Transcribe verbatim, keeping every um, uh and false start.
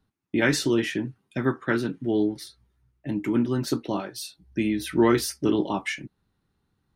The isolation, ever-present wolves, and dwindling supplies leaves Royce little option.